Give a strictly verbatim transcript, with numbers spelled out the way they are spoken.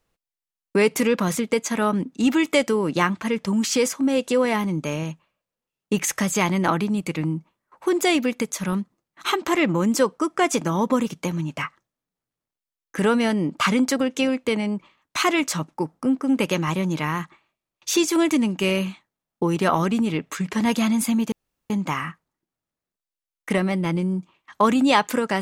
외투를 벗을 때처럼 입을 때도 양팔을 동시에 소매에 끼워야 하는데 익숙하지 않은 어린이들은 혼자 입을 때처럼 한 팔을 먼저 끝까지 넣어버리기 때문이다. 그러면 다른 쪽을 끼울 때는 팔을 접고 끙끙대게 마련이라 시중을 드는 게 오히려 어린이를 불편하게 하는 셈이 된다. 그러면 나는 어린이 앞으로 가서